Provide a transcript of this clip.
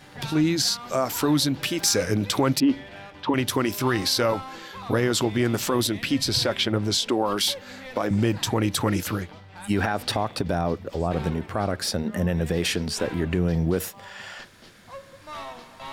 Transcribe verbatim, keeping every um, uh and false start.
please, uh, frozen pizza in twenty twenty-three. So Rao's will be in the frozen pizza section of the stores by mid twenty twenty-three. You have talked about a lot of the new products and, and innovations that you're doing with